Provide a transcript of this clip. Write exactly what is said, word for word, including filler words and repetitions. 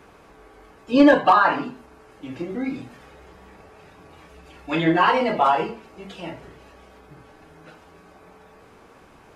In a body, you can breathe. When you're not in a body, you can't breathe.